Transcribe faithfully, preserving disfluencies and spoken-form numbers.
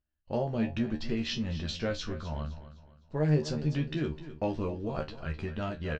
All my dubitation and distress were gone, for I had something to do, although what I could not yet